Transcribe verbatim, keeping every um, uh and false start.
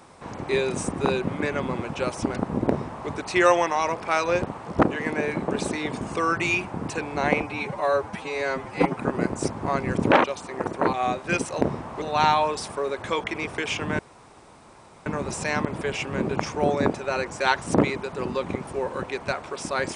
is the minimum adjustment. With the T R one autopilot, you're going to receive thirty to ninety R P M increments on your adjusting your throttle. Uh, this allows for the kokanee fishermen or the salmon fishermen to troll into that exact speed that they're looking for or get that precise